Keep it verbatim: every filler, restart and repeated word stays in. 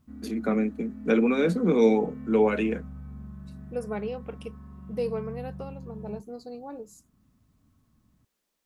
específicamente? ¿De alguno de esos o lo varía? Los varío porque de igual manera todos los mandalas no son iguales.